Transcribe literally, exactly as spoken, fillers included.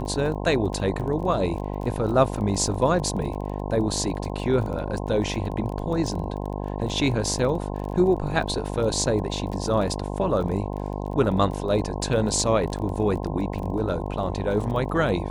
her, they will take her away. If her love for me survives me, they will seek to cure her as though she had been poisoned. And she herself, who will perhaps at first say that she desires to follow me, will a month later turn aside to avoid the weeping willow planted over my grave.